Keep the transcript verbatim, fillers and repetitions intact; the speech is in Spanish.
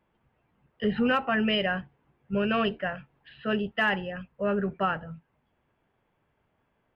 Es una palmera monoica, solitaria o agrupada.